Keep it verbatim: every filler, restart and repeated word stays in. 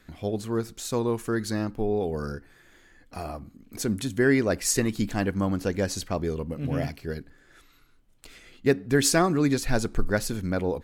Holdsworth solo, for example, or um, some just very like cynic-y kind of moments, I guess is probably a little bit more mm-hmm. accurate. Yet their sound really just has a progressive metal